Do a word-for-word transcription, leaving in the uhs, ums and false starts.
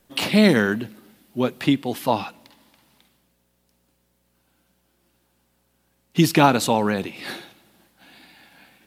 cared what people thought. He's got us already.